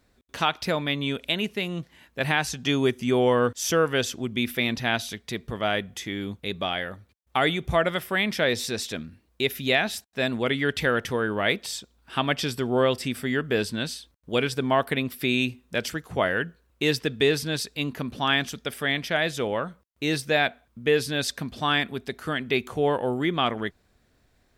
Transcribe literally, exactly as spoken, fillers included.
cocktail menu, anything that has to do with your service would be fantastic to provide to a buyer. Are you part of a franchise system? If yes, then what are your territory rights? How much is the royalty for your business? What is the marketing fee that's required? Is the business in compliance with the franchisor? Is that business compliant with the current decor or remodel requirements?